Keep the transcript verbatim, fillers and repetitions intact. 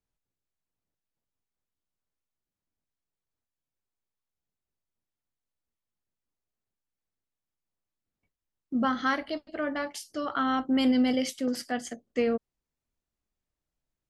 बाहर के प्रोडक्ट्स तो आप मिनिमलिस्ट यूज कर सकते हो।